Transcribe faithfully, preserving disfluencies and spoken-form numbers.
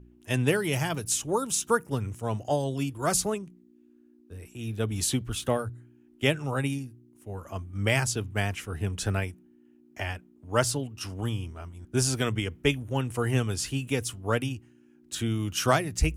And there you have it. Swerve Strickland from All Elite Wrestling, the A E W superstar, getting ready for a massive match for him tonight at Wrestle Dream. I mean, this is going to be a big one for him as he gets ready to try to take